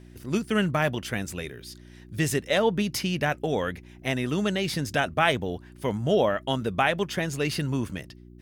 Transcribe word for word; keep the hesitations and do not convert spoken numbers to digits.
Lutheran Bible Translators. Visit L B T dot org and illuminations dot bible for more on the Bible translation movement.